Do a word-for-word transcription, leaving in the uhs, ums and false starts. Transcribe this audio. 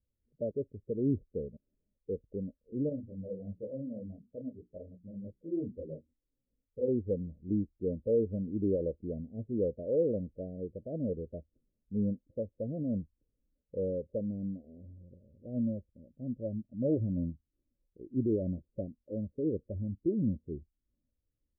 tämä keskustelu yhteinen. Että kun yleensä meillä on se ongelma tämänkin päivänä, että me emme kuuntele toisen liikkeen, toisen ideologian asioita ollenkaan, eikä paneuduta, niin tästä hänen tämän Rainer Chandra Mohanin idean, että on se, että hän tunsi